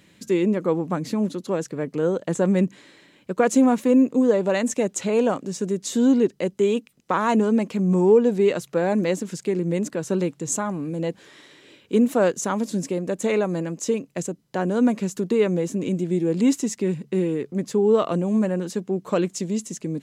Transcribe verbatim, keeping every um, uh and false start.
Det er, inden jeg går på pension, så tror jeg, jeg skal være glad. Altså, men jeg kunne godt tænke mig at finde ud af, hvordan skal jeg tale om det, så det er tydeligt, at det ikke bare er noget, man kan måle ved at spørge en masse forskellige mennesker, og så lægge det sammen, men at inden for samfundsvidenskaben, der taler man om ting, altså der er noget, man kan studere med sådan individualistiske øh, metoder, og nogle, man er nødt til at bruge kollektivistiske metoder.